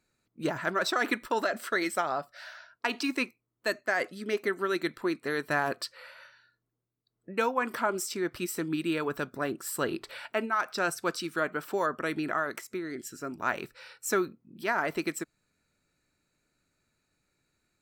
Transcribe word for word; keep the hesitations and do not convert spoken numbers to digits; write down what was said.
Yeah, I'm not sure I could pull that phrase off. I do think that, that you make a really good point there that no one comes to a piece of media with a blank slate, and not just what you've read before, but I mean our experiences in life. So yeah, I think it's